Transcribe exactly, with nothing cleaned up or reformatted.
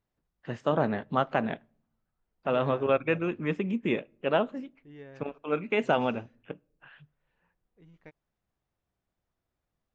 Restoran ya, makan ya. Kalau sama Iya, keluarga dulu biasa gitu ya. Kenapa sih? iya. Sama keluarga kayak sama dah. Ini kayak